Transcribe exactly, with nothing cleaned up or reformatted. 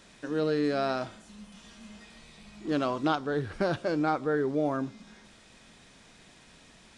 Really, uh, you know, not very, not very warm.